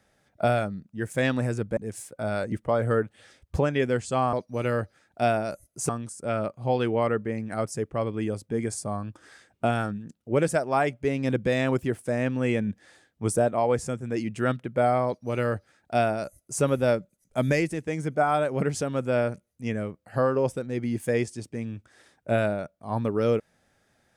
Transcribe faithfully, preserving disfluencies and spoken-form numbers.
um, your family has a band. If uh, you've probably heard plenty of their songs. What are uh, songs? Uh, Holy Water being, I would say, probably your biggest song. Um, what is that like being in a band with your family? And was that always something that you dreamt about? What are uh, some of the amazing things about it? What are some of the, you know, hurdles that maybe you face just being uh, on the road?